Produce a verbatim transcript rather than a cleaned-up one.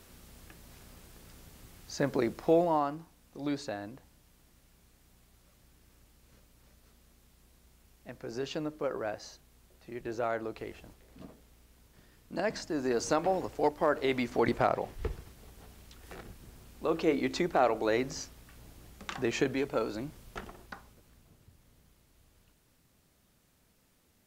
Simply pull on the loose end and position the footrest to your desired location. Next is the assemble the four-part A B forty paddle. Locate your two paddle blades. They should be opposing.